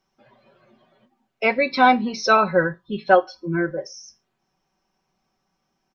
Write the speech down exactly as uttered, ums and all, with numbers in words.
Every time he saw her he felt nervous.